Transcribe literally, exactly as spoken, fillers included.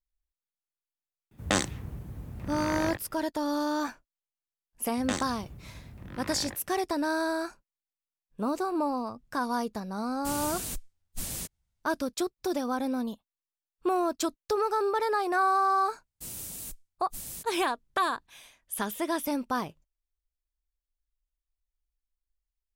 あー疲れたー。先輩、私疲れたなー。喉も渇いたなー。あとちょっとで終わるのに、もうちょっとも頑張れないなー。お、やった。さすが先輩。